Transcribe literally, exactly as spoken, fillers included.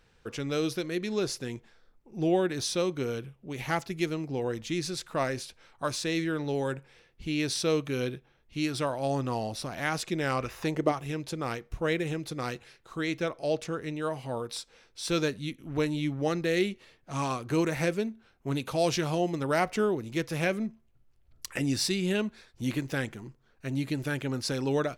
and those that may be listening, Lord is so good. We have to give him glory. Jesus Christ, our Savior and Lord, he is so good. He is our all in all. So I ask you now to think about him tonight. Pray to him tonight. Create that altar in your hearts so that you, when you one day uh, go to heaven, when he calls you home in the rapture, when you get to heaven and you see him, you can thank him. And you can thank him and say, Lord,